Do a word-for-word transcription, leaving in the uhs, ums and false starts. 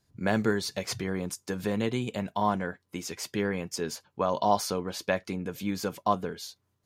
Members experience divinity and honor these experiences while also respecting the views of others.